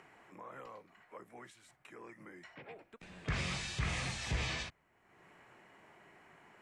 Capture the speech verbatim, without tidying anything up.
My, um, my voice is killing me. Oh.